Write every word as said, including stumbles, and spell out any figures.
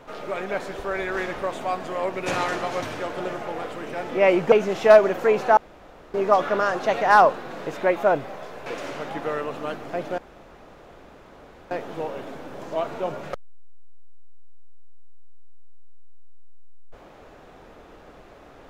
Got any message for any Arena Cross fans who are over in Harry Baba to go to Liverpool next weekend? Yeah, you've got a shirt with a free star. You've got to come out and check it out. It's great fun. Thank you very much, mate. Thanks, mate. Thanks. Right, done.